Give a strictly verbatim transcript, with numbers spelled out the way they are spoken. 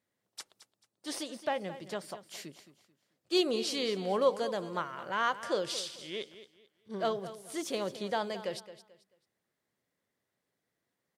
就是一般人比较少去的。第一名是摩洛哥的马拉克什，呃，我之前有提到那个